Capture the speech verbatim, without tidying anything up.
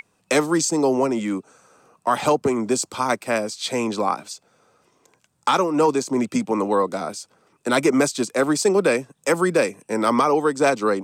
Every single one of you are helping this podcast change lives. I don't know this many people in the world, guys. And I get messages every single day, every day. And I'm not over-exaggerating.